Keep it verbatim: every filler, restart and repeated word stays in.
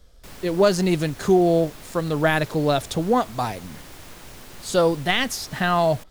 it wasn't even cool from the radical left to want Biden. So that's how